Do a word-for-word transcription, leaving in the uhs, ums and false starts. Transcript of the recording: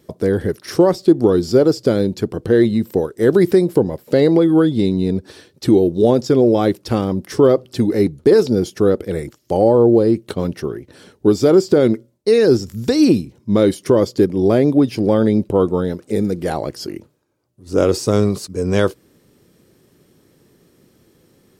out there have trusted Rosetta Stone to prepare you for everything from a family reunion to a once-in-a-lifetime trip to a business trip in a faraway country. Rosetta Stone is the most trusted language learning program in the galaxy. Rosetta Stone's been there